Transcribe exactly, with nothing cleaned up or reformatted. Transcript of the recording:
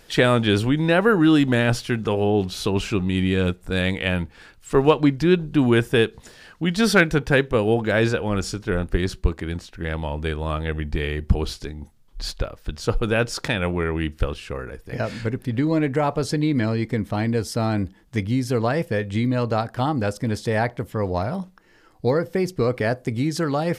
challenges. We never really mastered the whole social media thing, and for what we did do with it, we just aren't the type of old guys that want to sit there on Facebook and Instagram all day long, every day, posting stuff. And so that's kind of where we fell short, I think. Yeah, but if you do want to drop us an email, you can find us on the geezer life at gmail dot com. That's going to stay active for a while. Or at Facebook at The Geezer Life,